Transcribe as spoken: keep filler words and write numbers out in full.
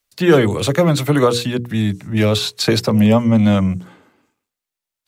stiger jo, og så kan man selvfølgelig godt sige, at vi, vi også tester mere, men øhm,